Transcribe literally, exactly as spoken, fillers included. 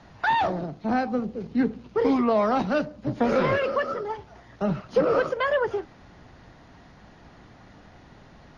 Oh! Uh, you, you, Laura. Professor. Harry, what's the matter? Uh, Jimmy, what's the matter with him?